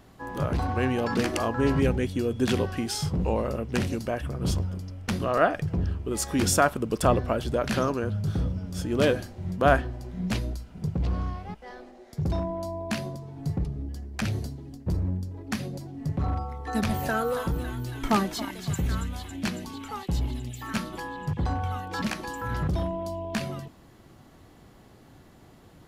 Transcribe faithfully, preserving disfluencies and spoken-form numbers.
Uh, maybe I'll make I'll maybe I'll make you a digital piece, or I'll make you a background or something. All right. Well, it's Quia Sci for the Batala Project dot com, and see you later. Bye. The Batala Project.